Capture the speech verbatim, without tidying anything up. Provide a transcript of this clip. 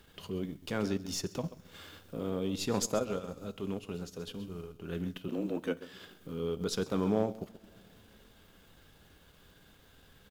entre quinze et dix-sept ans, euh, ici en stage à, à Thonon, sur les installations de, de la ville de Thonon. Donc euh, bah, ça va être un moment pour